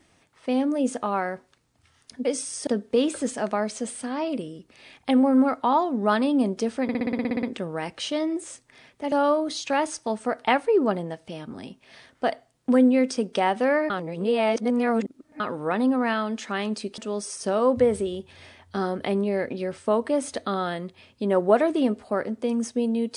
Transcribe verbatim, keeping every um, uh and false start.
Families are the basis of our society. And when we're all running in different directions, that's so stressful for everyone in the family. But when you're together, you're not running around trying to schedule so busy, um, and you're you're focused on, you know, what are the important things we need